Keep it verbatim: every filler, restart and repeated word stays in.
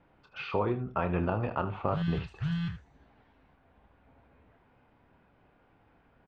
scheuen eine lange Anfahrt nicht.